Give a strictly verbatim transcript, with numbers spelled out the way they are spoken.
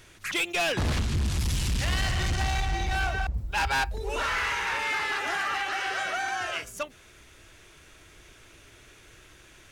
Jingle. Babap.